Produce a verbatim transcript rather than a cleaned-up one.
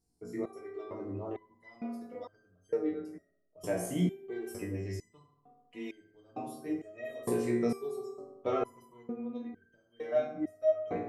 pues igual se reclama de mi novia, cámaras que trabajan demasiado bien. O sea, sí, pues que necesito que podamos tener, o sea, ciertas cosas para después poder tener una libertad real y estar